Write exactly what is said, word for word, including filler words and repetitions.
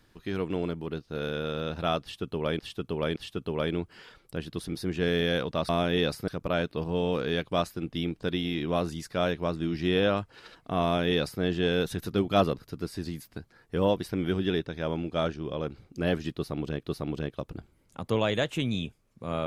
Taky rovnou nebudete hrát čtvrtou line, čtvrtou line, čtvrtou lineu, takže to si myslím, že je otázka. Je jasné právě toho, jak vás ten tým, který vás získá, jak vás využije a, a je jasné, že se chcete ukázat, chcete si říct, jo, vy jste mi vyhodili, tak já vám ukážu, ale ne vždy to samozřejmě, to samozřejmě klapne. A to lajdačení,